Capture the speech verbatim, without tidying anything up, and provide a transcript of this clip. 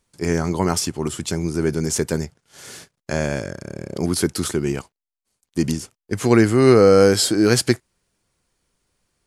Et un grand merci pour le soutien que vous nous avez donné cette année. Euh, on vous souhaite tous le meilleur. Des bises. Et pour les vœux, euh, respectez